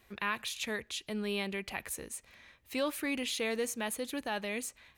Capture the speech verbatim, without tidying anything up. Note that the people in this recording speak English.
from Acts Church in Leander, Texas. Feel free to share this message with others